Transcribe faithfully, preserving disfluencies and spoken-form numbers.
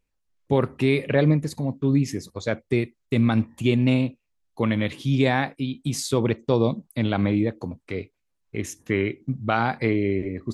porque realmente es como tú dices, o sea, te, te mantiene con energía y, y sobre todo en la medida como que este, va eh,